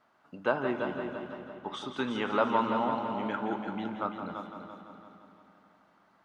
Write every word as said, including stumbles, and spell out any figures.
d'Aréville pour soutenir l'amendement numéro mille vingt-neuf.